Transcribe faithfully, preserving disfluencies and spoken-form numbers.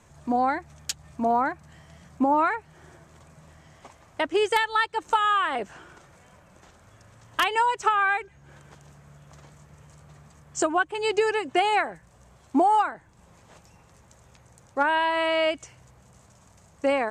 More, more, more. Yep, he's at like a five. I know it's hard. So what can you do to there? More. Right there.